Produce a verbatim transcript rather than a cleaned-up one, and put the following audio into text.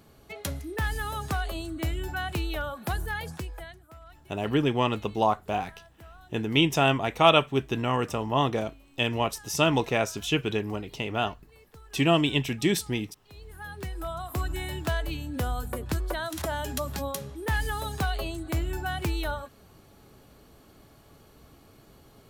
And I really wanted the block back. In the meantime, I caught up with the Naruto manga and watched the simulcast of Shippuden when it came out. Toonami introduced me